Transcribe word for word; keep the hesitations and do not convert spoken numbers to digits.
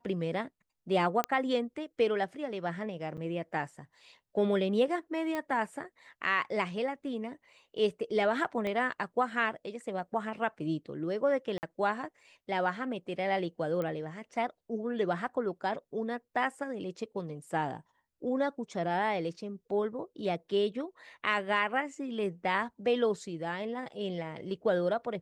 primera de agua caliente, pero la fría le vas a negar media taza. Como le niegas media taza a la gelatina, este, la vas a poner a, a cuajar, ella se va a cuajar rapidito. Luego de que la cuajas, la vas a meter a la licuadora, le vas a echar un, le vas a colocar una taza de leche condensada, una cucharada de leche en polvo y aquello agarras y le das velocidad en la, en la licuadora por